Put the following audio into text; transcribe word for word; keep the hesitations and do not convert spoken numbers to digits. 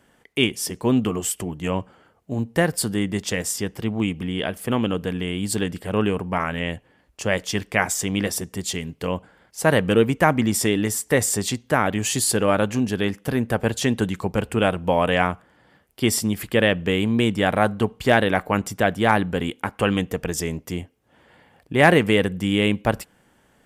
e, secondo lo studio, un terzo dei decessi attribuibili al fenomeno delle isole di Carole urbane, cioè circa seimilasettecento, sarebbero evitabili se le stesse città riuscissero a raggiungere il trenta per cento di copertura arborea, che significherebbe in media raddoppiare la quantità di alberi attualmente presenti. Le aree verdi e in particolare